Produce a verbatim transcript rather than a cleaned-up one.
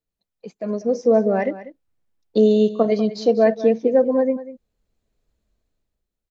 Estamos no sul agora. E quando a gente chegou aqui, eu fiz algumas